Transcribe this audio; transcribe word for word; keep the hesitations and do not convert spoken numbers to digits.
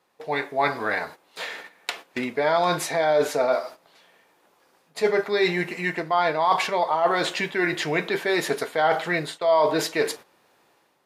point one gram. The Balance has uh, typically you you can buy an optional R S two thirty-two interface. It's a factory install. This gets